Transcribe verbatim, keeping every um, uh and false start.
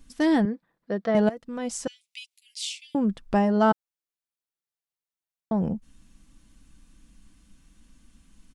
then that I let myself be consumed by love.